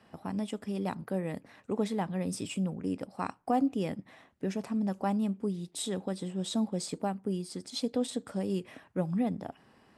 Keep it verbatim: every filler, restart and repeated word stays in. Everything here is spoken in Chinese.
的话，那就可以两个人，如果是两个人一起去努力的话，观点，比如说他们的观念不一致，或者说生活习惯不一致，这些都是可以容忍的。